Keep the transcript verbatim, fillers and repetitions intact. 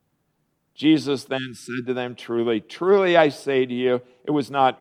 Jesus then said to them, Truly, truly I say to you, it was not